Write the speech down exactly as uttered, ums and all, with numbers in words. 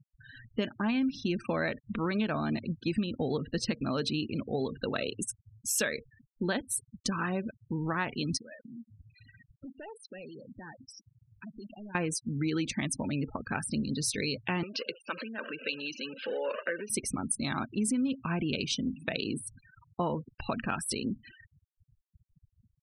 then I am here for it. Bring it on. Give me all of the technology in all of the ways. So let's dive right into it. The first way that I think A I is really transforming the podcasting industry, and it's something that we've been using for over six months now, is in the ideation phase of podcasting.